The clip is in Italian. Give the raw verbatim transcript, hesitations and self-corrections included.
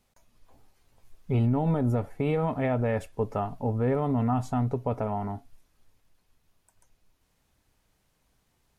Il nome Zaffiro è adespota, ovvero non ha santo patrono.